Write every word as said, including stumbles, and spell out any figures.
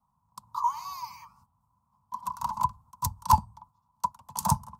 Cream.